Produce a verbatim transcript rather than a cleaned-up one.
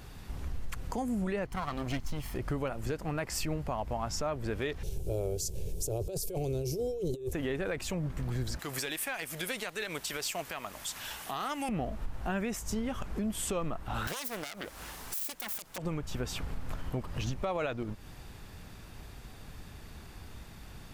Quand vous voulez atteindre un objectif et que voilà, vous êtes en action par rapport à ça, vous avez… Euh, ça ne va pas se faire en un jour, il y a, il y a des tas d'actions que vous allez faire et vous devez garder la motivation en permanence. À un moment, investir une somme raisonnable, c'est un facteur de motivation. Donc je ne dis pas voilà, de…